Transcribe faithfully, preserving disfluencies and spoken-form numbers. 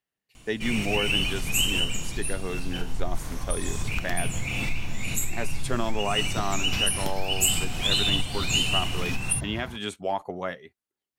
They do more than just, you know, stick a hose in your exhaust and tell you it's bad. It has to turn all the lights on and check all that everything's working properly. And you have to just walk away.